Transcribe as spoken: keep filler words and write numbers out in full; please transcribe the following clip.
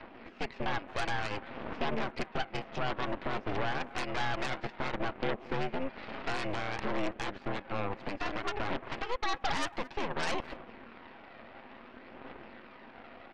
six nine five. Samuel picked up this job on the Price is Right, and uh, now just started my fourth season, and uh, having an absolute ball. It's been so much fun. And you're both the actor too, right?